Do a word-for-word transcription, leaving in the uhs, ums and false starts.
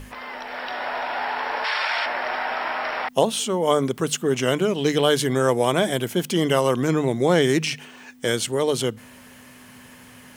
Also on the Pritzker agenda, legalizing marijuana and a fifteen dollars minimum wage, as well as a